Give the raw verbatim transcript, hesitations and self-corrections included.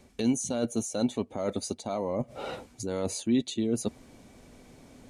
Inside the central part of the tower, there are three tiers of